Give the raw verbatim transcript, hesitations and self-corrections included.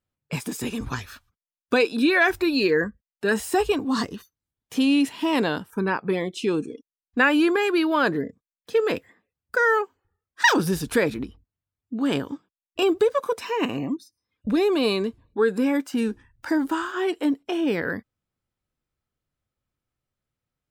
as the second wife. But year after year, the second wife teased Hannah for not bearing children. Now you may be wondering, Kim Mayer, girl, how is this a tragedy? Well, in biblical times, women were there to provide an heir